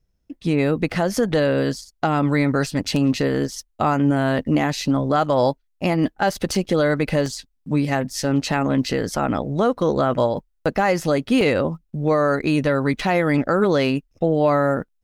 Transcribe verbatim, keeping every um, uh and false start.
Thank you. Because of those um, reimbursement changes on the national level, and us particular because we had some challenges on a local level, but guys like you were either retiring early or